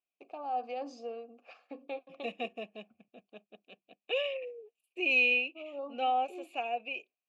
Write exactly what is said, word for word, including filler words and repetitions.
Fica lá viajando. Sim, nossa, sabe